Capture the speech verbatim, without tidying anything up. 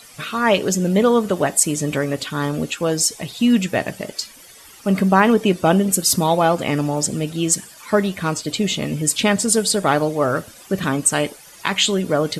high, it was in the middle of the wet season during the time, which was a huge benefit. When combined with the abundance of small wild animals and McGee's hardy constitution, his chances of survival were, with hindsight, actually relatively